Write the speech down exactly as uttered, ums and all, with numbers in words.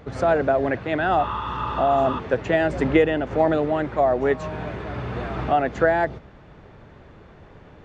Excited about when it came out, um, the chance to get in a Formula One car, which on a track